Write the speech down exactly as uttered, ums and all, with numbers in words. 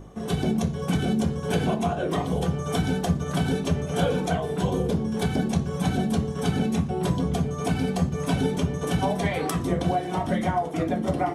Ok, llegó el más pegado, bien del programa.